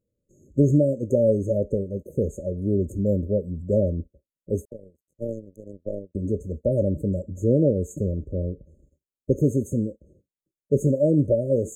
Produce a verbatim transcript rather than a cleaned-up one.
there's not the guys out there like Chris. I really commend what you've done as far as trying to get involved and get to the bottom from that journalist standpoint, because it's an it's an unbiased